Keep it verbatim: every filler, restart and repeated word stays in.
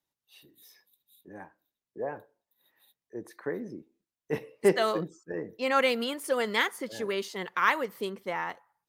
Jeez. Yeah. Yeah. It's crazy. It's So, insane. you know what I mean? So in that Yeah. situation, I would think that